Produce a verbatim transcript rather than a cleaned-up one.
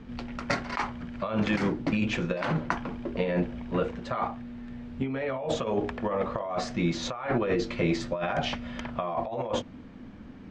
undo each of them and lift the top. You may also run across the sideways case latch, uh, almost